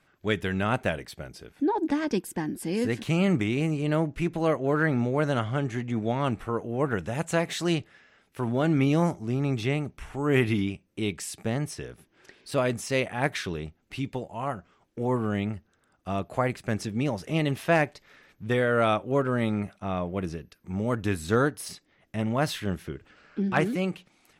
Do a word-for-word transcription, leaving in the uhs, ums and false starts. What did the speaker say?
Wait, they're not that expensive. Not that expensive. They can be. You know, people are ordering more than one hundred yuan per order. That's actually, for one meal, Li-Ning Jing, pretty expensive. So I'd say, actually, people are ordering uh, quite expensive meals. And in fact, they're uh, ordering, uh, what is it, more desserts and Western food. Mm-hmm. I think